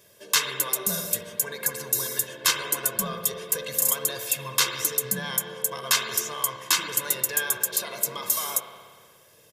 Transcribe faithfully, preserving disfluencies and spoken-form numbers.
You know I love you. When it comes to women, put no one above you. Thank you for my nephew, I'm babysitting now. While I made the song, he was laying down. Shout out to my father.